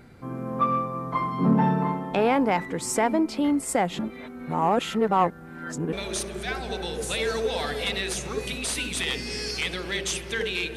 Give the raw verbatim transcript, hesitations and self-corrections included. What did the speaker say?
And after seventeen sessions, most valuable player award in his rookie season in the Rich thirty-eight